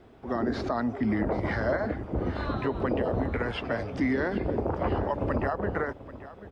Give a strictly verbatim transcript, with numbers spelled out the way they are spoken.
अफगानिस्तान की लेडी है जो पंजाबी ड्रेस पहनती है और पंजाबी ड्रेस